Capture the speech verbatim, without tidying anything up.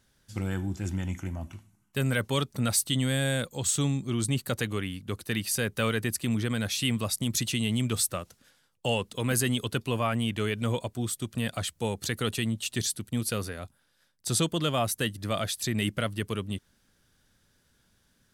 projevů té změny klimatu. Ten report nastiňuje osm různých kategorií, do kterých se teoreticky můžeme naším vlastním přičiněním dostat. Od omezení oteplování do jednoho a půl stupně až po překročení čtyř stupňů Celsia. Co jsou podle vás teď dva až tři nejpravděpodobnější?